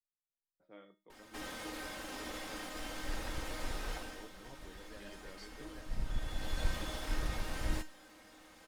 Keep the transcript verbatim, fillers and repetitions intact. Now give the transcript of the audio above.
O sea, tocas no, pues ya, ya literalmente.